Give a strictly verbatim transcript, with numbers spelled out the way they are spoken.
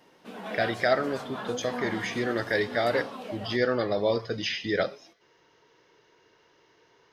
Caricarono tutto ciò che riuscirono a caricare, fuggirono alla volta di Shiraz.